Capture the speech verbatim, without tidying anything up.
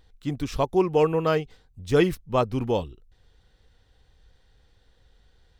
কিন্তু সকল বর্ণনাই যঈফ বা দুর্বল